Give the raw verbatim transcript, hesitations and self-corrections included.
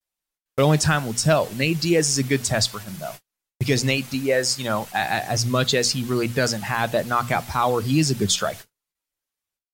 But only time will tell. Nate Diaz is a good test for him, though. Because Nate Diaz, you know, a- as much as he really doesn't have that knockout power, he is a good striker.